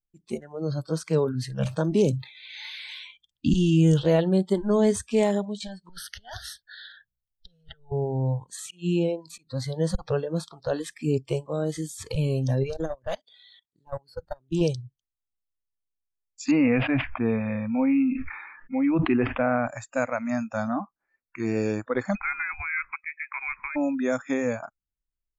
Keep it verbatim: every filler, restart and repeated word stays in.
y tenemos nosotros que evolucionar también. Y realmente no es que haga muchas búsquedas, pero sí en situaciones o problemas puntuales que tengo a veces en la vida laboral, la uso también. Sí, es este muy muy útil esta esta herramienta, ¿no? Que, por ejemplo, un viaje